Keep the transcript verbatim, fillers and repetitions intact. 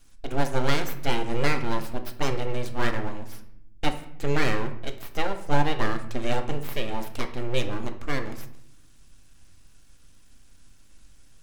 It was the last day the Nautilus would spend in these waterways. If tomorrow it still floated off to the open sea as Captain Nemo had promised.